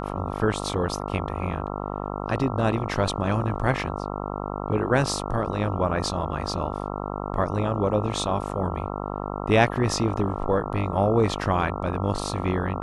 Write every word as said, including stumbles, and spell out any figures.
from the first source that came to hand, I did not even trust my own impressions, but it rests partly on what I saw myself, partly on what others saw for me, the accuracy of the report being always tried by the most severe and